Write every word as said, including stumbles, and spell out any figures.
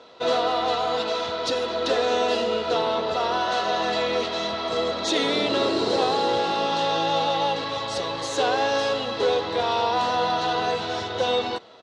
จะเดินต่อไปผู้ที่นำทางส่องแสงประกายเติม